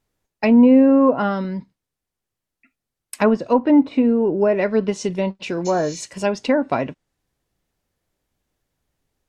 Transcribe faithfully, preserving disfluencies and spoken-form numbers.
I knew um, I was open to whatever this adventure was because I was terrified.